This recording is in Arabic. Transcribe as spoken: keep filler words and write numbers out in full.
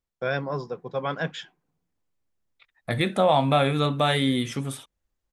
فاهم قصدك، وطبعا اكشن. اكيد طبعا بقى يفضل بقى يشوف